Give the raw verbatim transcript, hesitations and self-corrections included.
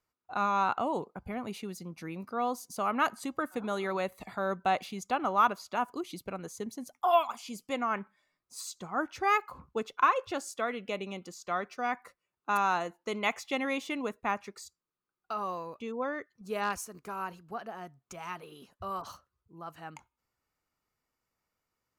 Uh, oh, apparently she was in Dreamgirls. So I'm not super familiar with her, but she's done a lot of stuff. Ooh, she's been on The Simpsons. Oh, she's been on Star Trek, which I just started getting into Star Trek. Uh, The Next Generation with Patrick Oh, Stewart. Yes, and God, what a daddy. Ugh, love him.